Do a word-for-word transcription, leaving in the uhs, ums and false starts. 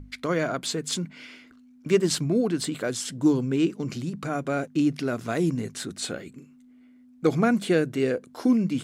Steuerabsätzen wird es Mode, sich als Gourmet und Liebhaber edler Weine zu zeigen. Doch mancher, der kundig